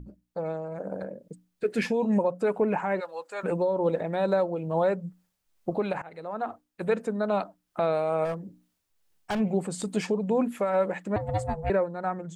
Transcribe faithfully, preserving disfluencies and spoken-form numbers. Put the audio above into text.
آه، ست شهور مغطيه كل حاجه، مغطيه الايجار والعماله والمواد وكل حاجه. لو انا قدرت ان انا آه، انجو في الست شهور دول، فاحتمال بنسبه كبيره وان انا اعمل